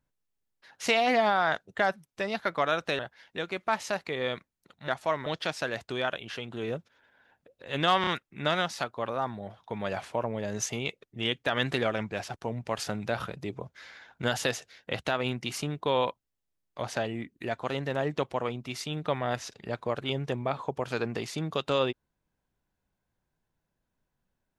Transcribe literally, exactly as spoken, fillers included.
Sí, era, ca- tenías que acordarte. Lo que pasa es que la forma, muchos al estudiar, y yo incluido, eh, no, no nos acordamos como la fórmula en sí, directamente lo reemplazas por un porcentaje, tipo, no haces, está veinticinco, o sea, el- la corriente en alto por veinticinco más la corriente en bajo por setenta y cinco todo